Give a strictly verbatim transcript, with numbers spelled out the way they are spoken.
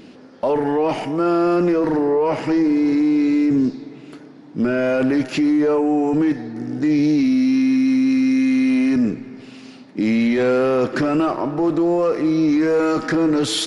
الرحمن الرحيم مالك يوم الدين إياك نعبد وإياك نستعين